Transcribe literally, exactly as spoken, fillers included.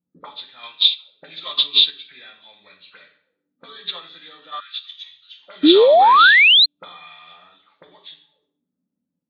That accounts. And he's got till six p m on Wednesday. Hope you enjoyed the video, guys. As always, uh, for watching.